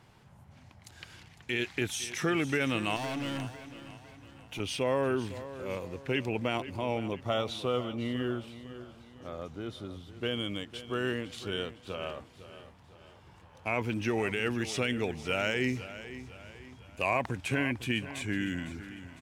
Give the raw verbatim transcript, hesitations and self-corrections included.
it, it's truly been an honor to serve uh, the people of Mountain Home the past seven years. Uh, this has been an experience that uh, I've enjoyed every single day. The opportunity to